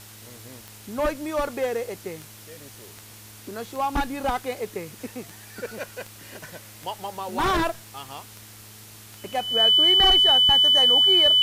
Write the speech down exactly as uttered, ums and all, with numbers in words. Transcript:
Nooit meer orberen eten. Toen als je maar die raken eten. Maar, maar, maar, maar uh-huh. ik heb wel twee meisjes en ze zijn ook hier.